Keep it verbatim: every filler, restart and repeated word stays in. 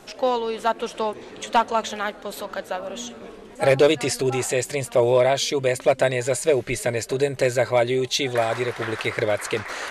školu i zato što ću tako lakše naći posao kad završim. Redoviti studij sestrinstva u Orašju besplatan je za sve upisane studente zahvaljujući Vladi Republike Hrvatske.